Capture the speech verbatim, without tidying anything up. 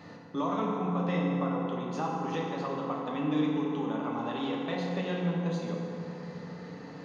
L'òrgan competent per autoritzar el projecte és el Departament d'Agricultura, Ramaderia, Pesca i Alimentació.